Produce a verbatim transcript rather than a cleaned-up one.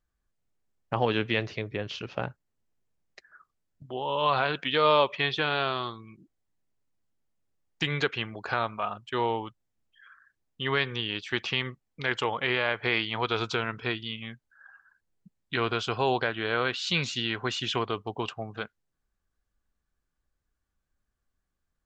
然后我就边听边吃饭。我还是比较偏向盯着屏幕看吧，就因为你去听那种 A I 配音或者是真人配音，有的时候我感觉信息会吸收的不够充分。